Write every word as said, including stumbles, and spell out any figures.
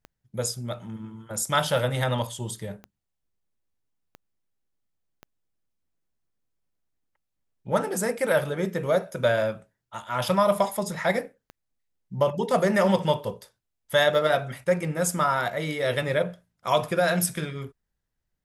بس ما, ما اسمعش اغانيها انا مخصوص كده. وانا بذاكر اغلبيه الوقت ب... ع- عشان اعرف احفظ الحاجه بربطها باني اقوم اتنطط. فببقى محتاج ان اسمع اي اغاني راب، اقعد كده امسك